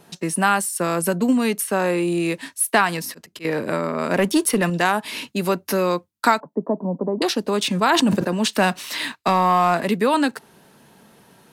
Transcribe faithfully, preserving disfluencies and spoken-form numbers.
из нас задумается и станет все-таки родителем, да, и вот как ты к этому подойдешь, это очень важно, потому что ребенок